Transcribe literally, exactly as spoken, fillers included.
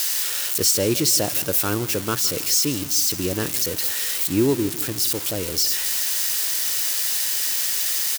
The stage is set for the final dramatic scenes to be enacted. You will be the principal players.